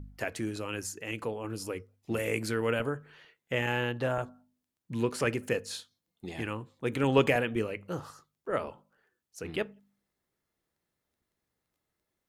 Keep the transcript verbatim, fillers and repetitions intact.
tattoos on his ankle, on his like legs or whatever, and uh, looks like it fits. Yeah. You know, like you don't look at it and be like, ugh, bro. It's like, mm. yep.